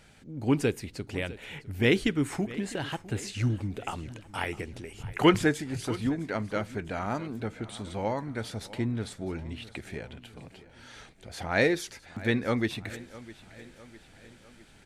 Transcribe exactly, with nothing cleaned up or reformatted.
grundsätzlich zu klären. Welche Befugnisse hat das Jugendamt eigentlich? Grundsätzlich ist das Jugendamt dafür da, dafür zu sorgen, dass das Kindeswohl nicht gefährdet wird. Das heißt, wenn irgendwelche